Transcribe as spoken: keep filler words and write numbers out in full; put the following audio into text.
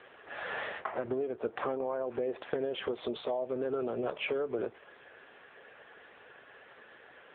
I believe it's a tung oil based finish with some solvent in it. I'm not sure, but it's